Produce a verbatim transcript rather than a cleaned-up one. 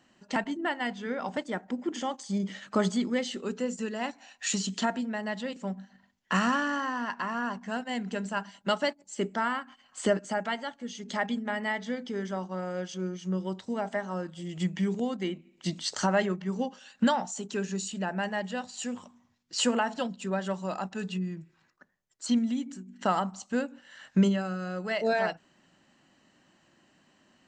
Cabin manager, en fait, il y a beaucoup de gens qui, quand je dis, ouais, je suis hôtesse de l'air, je suis cabin manager, ils font, ah, ah, quand même, comme ça. Mais en fait, c'est pas, ça, ça veut pas dire que je suis cabin manager, que genre, euh, je, je me retrouve à faire euh, du, du bureau, des, du, du travail au bureau. Non, c'est que je suis la manager sur, sur l'avion, tu vois, genre, euh, un peu du team lead, enfin, un petit peu. Mais, euh, ouais, Ouais. enfin,